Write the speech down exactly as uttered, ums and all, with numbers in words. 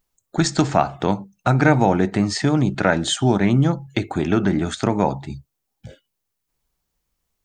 Questo fatto aggravò le tensioni tra il suo regno e quello degli Ostrogoti.